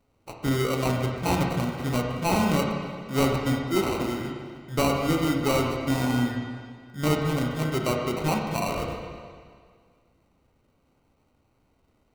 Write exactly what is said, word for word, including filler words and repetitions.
to a bunch of content, too much time that does consistently, that really does to, no pun intended, that's the top part.